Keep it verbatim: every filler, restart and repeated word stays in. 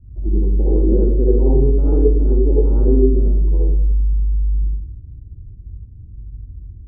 uno spoiler, per aumentare il carico aerodinamico.